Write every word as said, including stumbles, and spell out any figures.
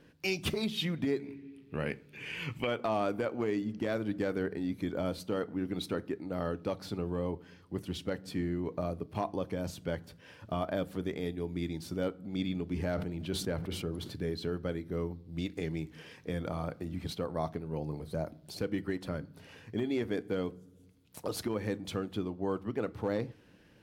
in case you didn't, right? But uh, that way you gather together and you could uh, start, we were going to start getting our ducks in a row with respect to uh, the potluck aspect uh, for the annual meeting. So that meeting will be happening just after service today. So everybody go meet Amy and, uh, and you can start rocking and rolling with that. So that'd be a great time. In any event, though, let's go ahead and turn to the Word. We're going to pray.